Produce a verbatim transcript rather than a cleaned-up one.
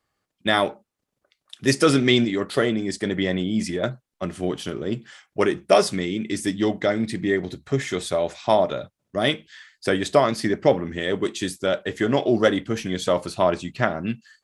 Now, this doesn't mean that your training is going to be any easier, unfortunately. What it does mean is that you're going to be able to push yourself harder, right? So you're starting to see the problem here, which is that if you're not already pushing yourself as hard as you can,